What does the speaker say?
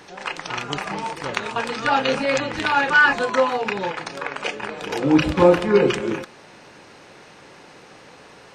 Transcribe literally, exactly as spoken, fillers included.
Attenzione, si deve continuare, passa dopo.